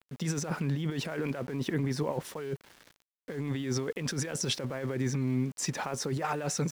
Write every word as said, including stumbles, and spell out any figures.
diese Sachen liebe ich halt und da bin ich irgendwie so auch voll irgendwie so enthusiastisch dabei bei diesem Zitat so, ja, lasst uns